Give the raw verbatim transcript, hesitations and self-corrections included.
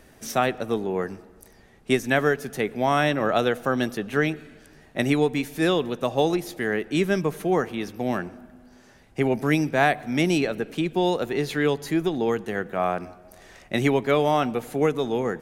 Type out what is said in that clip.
in the sight of the Lord. He is never to take wine or other fermented drink, and he will be filled with the Holy Spirit even before he is born. He will bring back many of the people of Israel to the Lord their God, and he will go on before the Lord